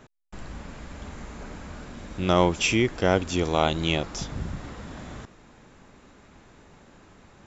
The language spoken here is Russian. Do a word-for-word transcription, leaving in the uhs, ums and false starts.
научи как дела нет